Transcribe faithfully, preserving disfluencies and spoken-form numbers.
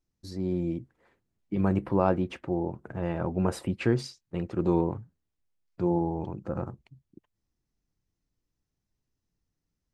e, e manipular ali, tipo, é, algumas features dentro do, do, da,